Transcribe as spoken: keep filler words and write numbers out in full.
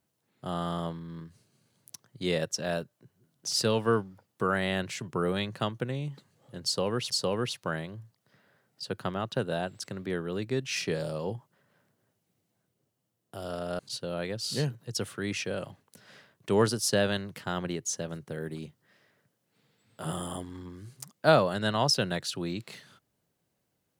Um, yeah, it's at Silver Branch Brewing Company in Silver Silver Spring. So come out to that. It's going to be a really good show. Uh, so I guess yeah. it's a free show. Doors at seven, comedy at seven thirty. Um, oh, and then also next week,